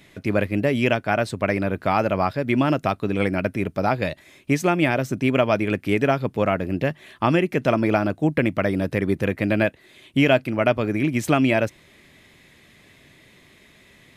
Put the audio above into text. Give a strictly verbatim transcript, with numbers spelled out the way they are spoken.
நடத்தி வருகின்ற ஈராக் அரசு படையினருக்கு ஆதரவாக விமான தாக்குதல்களை நடத்தியிருப்பதாக இஸ்லாமிய அரசு தீவிரவாதிகளுக்கு எதிராக போராடுகின்ற அமெரிக்க தலைமையிலான கூட்டணி படையினர் தெரிவித்திருக்கின்றனர். ஈராக்கின் வடபகுதியில் இஸ்லாமிய அரசு